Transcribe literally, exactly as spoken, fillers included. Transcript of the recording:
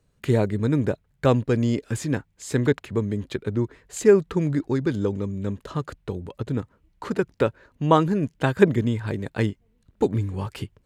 ꯀꯌꯥꯒꯤ ꯃꯅꯨꯡꯗ ꯀꯝꯄꯅꯤ ꯑꯁꯤꯅ ꯁꯦꯝꯒꯠꯈꯤꯕ ꯃꯤꯡꯆꯠ ꯑꯗꯨ ꯁꯦꯜ-ꯊꯨꯝꯒꯤ ꯑꯣꯏꯕ ꯂꯧꯅꯝ-ꯅꯝꯊꯥꯛ ꯇꯧꯕ ꯑꯗꯨꯅ ꯈꯨꯗꯛꯇ ꯃꯥꯡꯍꯟ-ꯇꯥꯛꯍꯟꯒꯅꯤ ꯍꯥꯏꯅ ꯑꯩ ꯄꯨꯛꯅꯤꯡ ꯋꯥꯈꯤ ꯫